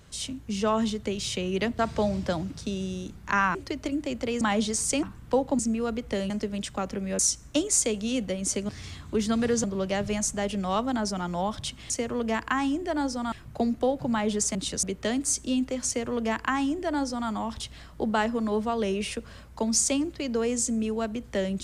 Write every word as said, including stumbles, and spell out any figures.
Jorge Teixeira apontam que há cento e trinta e três, mais de cem, pouco mil habitantes, cento e vinte e quatro mil. Em seguida, em segundo, os números do lugar vem a Cidade Nova, na Zona Norte, em terceiro lugar ainda na Zona com pouco mais de cem habitantes, e em terceiro lugar ainda na Zona Norte, o bairro Novo Aleixo, com cento e dois mil habitantes.